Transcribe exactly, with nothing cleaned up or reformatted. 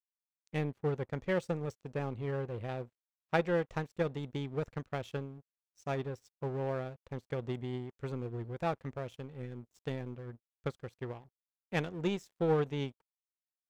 And for the comparison listed down here, they have Hydra timescale D B with compression, Citus, Aurora timescale D B presumably without compression, and standard PostgreSQL. And at least for the